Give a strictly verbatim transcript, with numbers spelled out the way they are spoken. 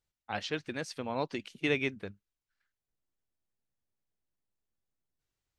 عاشرت ناس في مناطق كتيرة جدا.